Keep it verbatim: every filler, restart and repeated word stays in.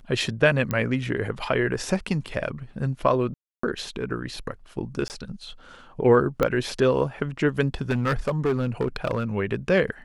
I should then at my leisure have hired a second cab and followed the first at a respectful distance, or, better still, have driven to the Northumberland Hotel and waited there.